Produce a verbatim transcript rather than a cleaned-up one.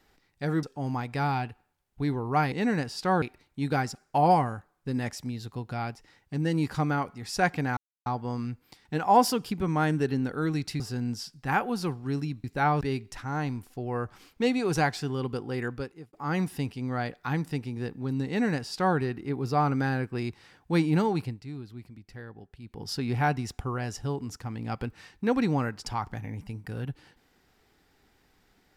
Everybody, oh my God, we were right. Internet started. You guys are the next musical gods. And then you come out with your second album. And also keep in mind that in the early two thousands, that was a really big time for, maybe it was actually a little bit later, but if I'm thinking right, I'm thinking that when the internet started, it was automatically, wait, you know what we can do is we can be terrible people. So you had these Perez Hiltons coming up and nobody wanted to talk about anything good.